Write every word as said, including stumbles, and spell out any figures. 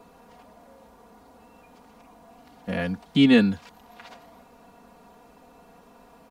And Keenan